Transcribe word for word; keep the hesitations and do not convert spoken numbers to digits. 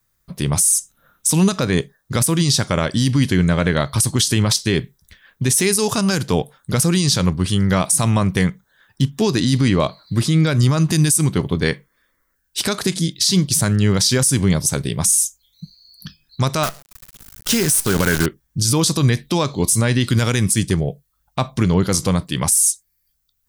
っています。その中でガソリン車から イーブイ という流れが加速していまして、で、製造を考えるとガソリン車の部品がさんまんてん、一方で イーブイ は部品がにまんてんで済むということで、比較的新規参入がしやすい分野とされています。また、ケースと呼ばれる自動車とネットワークをつないでいく流れについても、Apple の追い風となっています。